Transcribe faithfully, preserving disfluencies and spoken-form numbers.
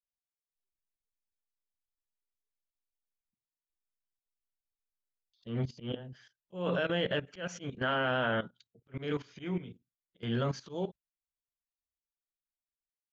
Sim, sim. É, pô, é, é porque assim, na, o primeiro filme, ele lançou